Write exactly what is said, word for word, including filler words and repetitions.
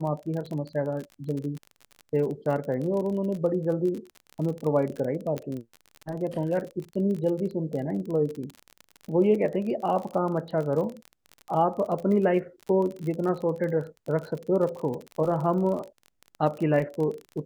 हम आपकी हर समस्या का जल्दी से उपचार करेंगे। और उन्होंने बड़ी जल्दी हमें प्रोवाइड कराई पार्किंग। मैं कहता हूँ यार इतनी जल्दी सुनते हैं ना एम्प्लॉय की। वो ये कहते हैं कि आप काम अच्छा करो, आप अपनी लाइफ को जितना सॉर्टेड रख सकते हो रखो, और हम आपकी लाइफ को